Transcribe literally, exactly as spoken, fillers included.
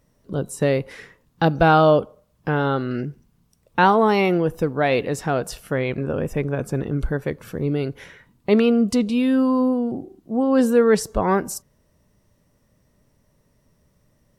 let's say, about um, allying with the right is how it's framed, though I think that's an imperfect framing. I mean, did you, what was the response?